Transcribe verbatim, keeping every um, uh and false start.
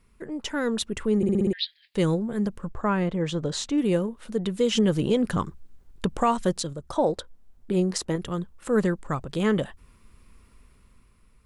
certain terms between the film and the proprietors of the studio for the division of the income, the profits of the cult being spent on further propaganda.